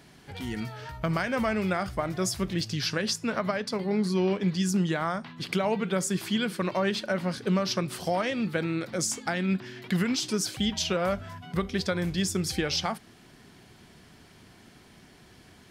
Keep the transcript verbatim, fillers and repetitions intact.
gehen. Bei meiner Meinung nach waren das wirklich die schwächsten Erweiterungen so in diesem Jahr. Ich glaube, dass sich viele von euch einfach immer schon freuen, wenn es ein gewünschtes Feature wirklich dann in Die Sims vier schafft.